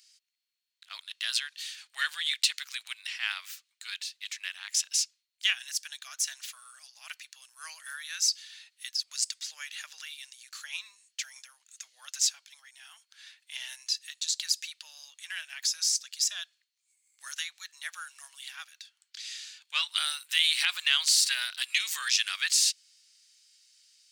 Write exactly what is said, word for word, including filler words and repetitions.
out in the desert, wherever you typically wouldn't have good internet access. Yeah, and it's been a godsend for a lot of people in rural areas. It was deployed heavily in the Ukraine during the, the war that's happening right now, and it just gives people internet access, like you said, where they would never normally have it. Well, uh, they have announced uh, a new version of it.